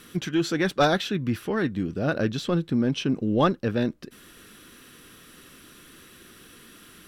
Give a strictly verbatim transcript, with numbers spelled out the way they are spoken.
introduce, I guess, but actually before I do that, I just wanted to mention one event